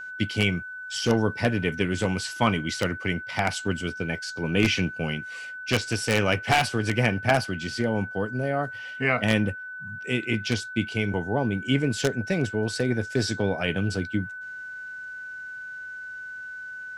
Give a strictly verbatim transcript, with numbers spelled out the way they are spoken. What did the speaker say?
became so repetitive that it was almost funny. We started putting passwords with an exclamation point just to say like passwords again, passwords. You see how important they are? Yeah. And it, it just became overwhelming. Even certain things, we'll say the physical items, like you